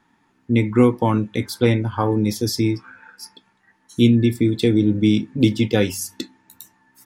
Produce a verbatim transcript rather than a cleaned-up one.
Negroponte explained how necessities in the future will be digitized.